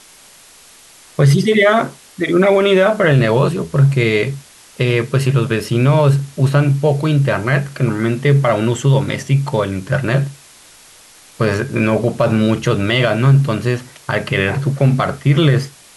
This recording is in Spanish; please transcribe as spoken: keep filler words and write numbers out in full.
Pues sí, sería, sería una buena idea para el negocio porque eh, pues si los vecinos usan poco internet, que normalmente para un uso doméstico el internet, pues no ocupas muchos megas, ¿no? Entonces, al querer tú compartirles,